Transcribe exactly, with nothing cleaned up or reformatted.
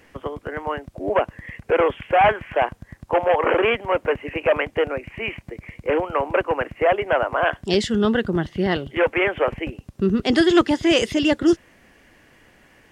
nosotros tenemos en Cuba, pero salsa como ritmo específicamente no existe. Es un nombre comercial y nada más. Es un nombre comercial. Yo pienso así. Uh-huh. Entonces lo que hace Celia Cruz